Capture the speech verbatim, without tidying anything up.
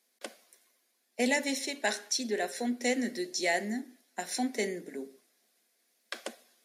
Elle avait fait partie de la fontaine de Diane à Fontainebleau.